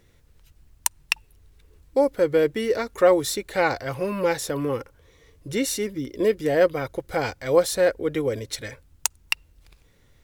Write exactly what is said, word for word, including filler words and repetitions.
Wopɛ baabi akora wo sika a ɛho mma asɛm a G C B ne beaeɛ baako pɛ a ɛwɔ sɛ wode w'ani kyerɛ.